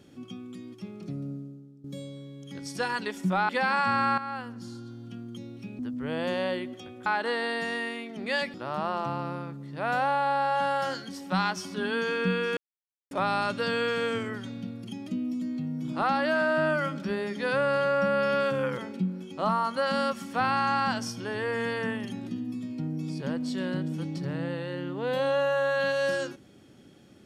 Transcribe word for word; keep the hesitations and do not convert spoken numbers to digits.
It's sadly fast. The break riding a clock hands faster, farther, higher and bigger on the fast lane, searching for tailwind.